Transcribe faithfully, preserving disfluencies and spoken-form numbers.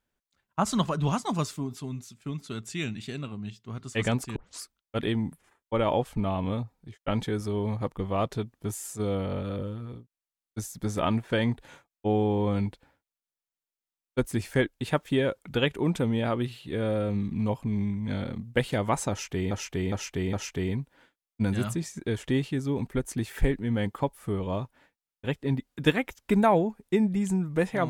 Hast du noch, du hast noch was für uns, für uns, für uns zu erzählen? Ich erinnere mich, du hattest Ey, was ganz erzählt. Kurz, gerade eben vor der Aufnahme, ich stand hier so, hab gewartet, bis, äh, bis, bis es anfängt und plötzlich fällt, ich habe hier direkt unter mir habe ich ähm, noch einen äh, Becher Wasser stehen, stehen, stehen, stehen. Und dann sitze ja. ich, äh, stehe ich hier so und plötzlich fällt mir mein Kopfhörer direkt in die, direkt genau in diesen Becher oh